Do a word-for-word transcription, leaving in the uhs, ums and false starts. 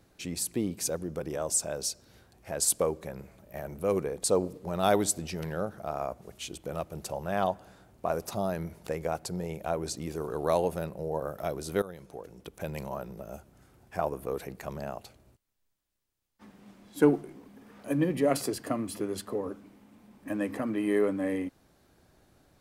She speaks, everybody else has, has spoken and voted. So when I was the junior, uh, which has been up until now, by the time they got to me, I was either irrelevant or I was very important, depending on uh, how the vote had come out. So a new justice comes to this court, and they come to you and they